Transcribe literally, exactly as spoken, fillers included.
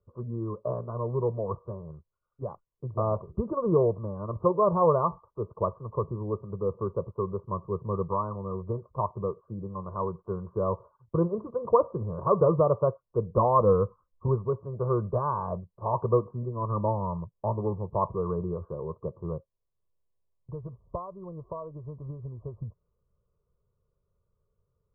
for you, and I'm a little more sane. Yeah, exactly. Uh, speaking of the old man, I'm so glad Howard asked this question. Of course, people who listened to the first episode this month with Murder Brian will know Vince talked about cheating on the Howard Stern show. But an interesting question here. How does that affect the daughter who is listening to her dad talk about cheating on her mom on the world's most popular radio show? Let's get to it. Does it bother you when your father gives interviews and he says he